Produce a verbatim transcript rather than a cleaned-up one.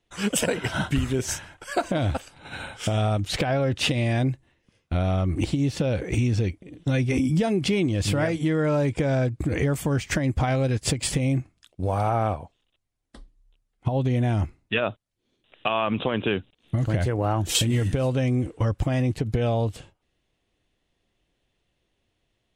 It's like Beavis. um, Skylar Chan. Um, he's a he's a like a young genius, right? Yep. You were like a Air Force trained pilot at sixteen. Wow. How old are you now? Yeah, uh, I'm twenty-two. Okay. twenty-two. Wow. And you're building or planning to build